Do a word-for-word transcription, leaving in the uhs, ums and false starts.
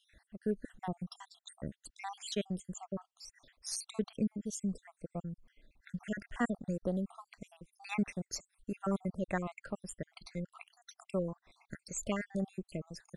A group of men encountered her, carrying strings and sabons, stood in the vicinity of the room, and had apparently been in conclave when the entrance of Yvonne and her guide caused them to turn quickly to the door, and to scan the newcomers with a